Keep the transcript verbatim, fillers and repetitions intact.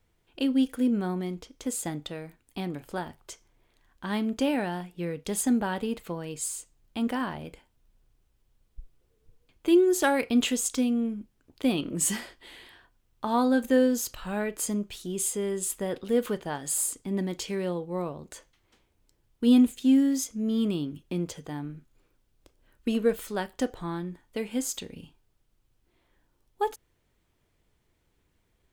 a weekly moment to center and reflect. I'm Dara, your disembodied voice and guide. Things are interesting things. All of those parts and pieces that live with us in the material world. We infuse meaning into them. We reflect upon their history. What